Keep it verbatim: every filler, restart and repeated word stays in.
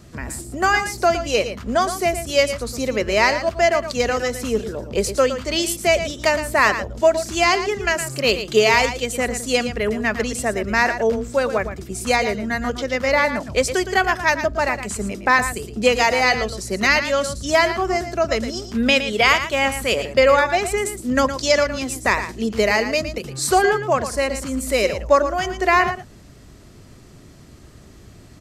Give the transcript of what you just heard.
No estoy bien, no sé si esto sirve de algo, pero quiero decirlo. Estoy triste y cansado. Por si alguien más cree que hay que ser siempre una brisa de mar o un fuego artificial en una noche de verano, estoy trabajando para que se me pase. Llegaré a los escenarios y algo dentro de mí me dirá qué hacer, pero a veces no quiero ni estar, literalmente, solo por ser sincero, por no entrar